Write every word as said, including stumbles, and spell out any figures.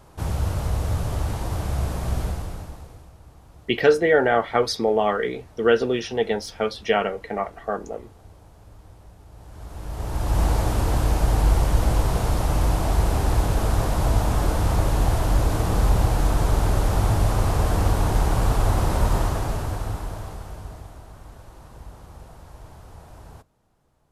Because they are now House Mollari, the resolution against House Jaddo cannot harm them.